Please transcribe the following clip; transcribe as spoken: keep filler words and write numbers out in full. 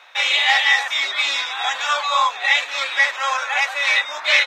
N S C B मendukung Thank you Petrol S A Bukit